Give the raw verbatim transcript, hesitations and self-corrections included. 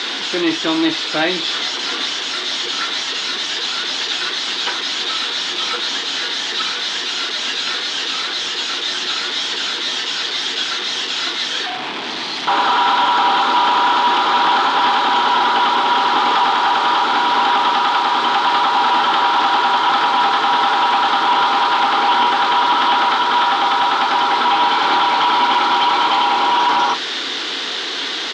finished on this page.